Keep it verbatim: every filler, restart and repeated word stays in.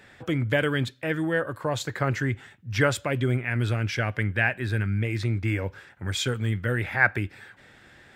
Helping veterans everywhere across the country just by doing Amazon shopping. That is an amazing deal, and we're certainly very happy